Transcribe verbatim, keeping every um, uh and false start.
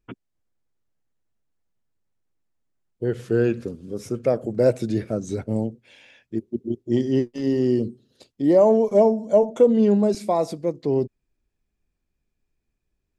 Perfeito, você está coberto de razão. E, e, e, e é o, é o, é o caminho mais fácil para todos.